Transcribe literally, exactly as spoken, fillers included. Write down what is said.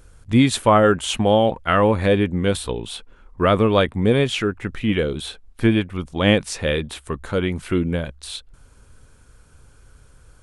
These fired small arrow-headed missiles, rather like miniature torpedoes, fitted with lance heads for cutting through nets.